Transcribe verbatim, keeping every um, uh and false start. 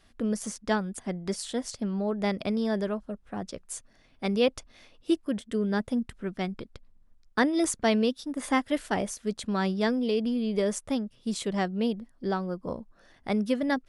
to Missus Dunn's had distressed him more than any other of her projects, and yet he could do nothing to prevent it, unless by making the sacrifice which my young lady readers think he should have made long ago, and given up